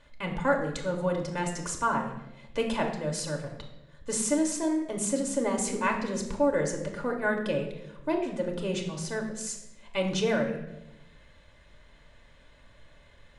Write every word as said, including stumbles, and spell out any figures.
and partly to avoid a domestic spy, they kept no servant. The citizen and citizeness who acted as porters at the courtyard gate rendered them occasional service, and Jerry,